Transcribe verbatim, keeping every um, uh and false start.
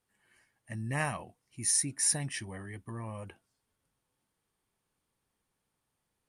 And now he seeks sanctuary abroad.